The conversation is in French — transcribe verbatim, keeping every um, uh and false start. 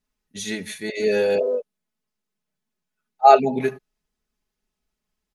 J'ai fait, heu ah l'Anglet